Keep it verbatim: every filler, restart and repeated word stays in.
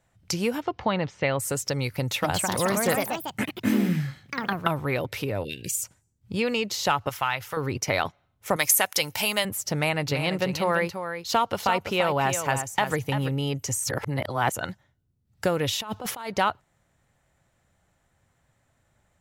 Do you have a point of sale system you can trust, trust or is or it, is it a real P O S? You need Shopify for retail. From accepting payments to managing, managing inventory, inventory, Shopify, Shopify P O S, P O S has, has everything every- you need to serve it lesson. Go to Shopify dot com.